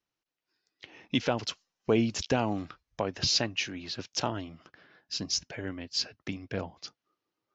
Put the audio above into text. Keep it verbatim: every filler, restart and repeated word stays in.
He felt weighed down by the centuries of time since the pyramids had been built.